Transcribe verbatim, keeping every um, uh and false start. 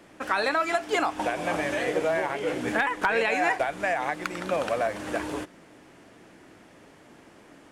කල් යනවා කියලාත් කියනවා. දන්නේ නැහැ මේක තමයි අහගෙන ඉන්නේ. ඈ කල් යයිද? දන්නේ නැහැ අහගෙන ඉන්නවා බලන්න.